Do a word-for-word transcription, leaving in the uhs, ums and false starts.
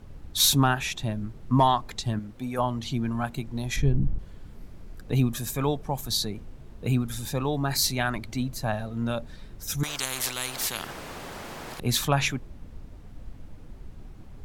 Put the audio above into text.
smashed him, marked him beyond human recognition, that he would fulfill all prophecy, that he would fulfill all messianic detail, and that three days later his flesh would